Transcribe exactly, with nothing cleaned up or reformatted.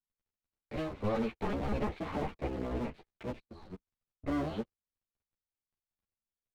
triunfó en España gracias a las telenovelas que son Romy,